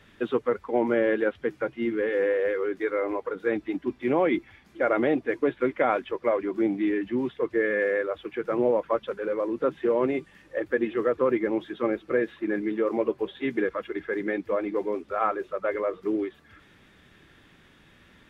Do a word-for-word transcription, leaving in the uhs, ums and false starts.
Adesso per come le aspettative voglio dire, erano presenti in tutti noi, chiaramente questo è il calcio, Claudio, quindi è giusto che la società nuova faccia delle valutazioni, e per i giocatori che non si sono espressi nel miglior modo possibile, faccio riferimento a Nico Gonzalez, a Douglas Luiz,